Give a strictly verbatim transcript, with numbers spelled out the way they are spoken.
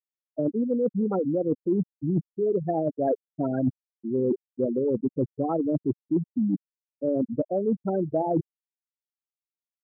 And even if you might never preach, you should have that time with the Lord because God wants to speak to you. And the only time God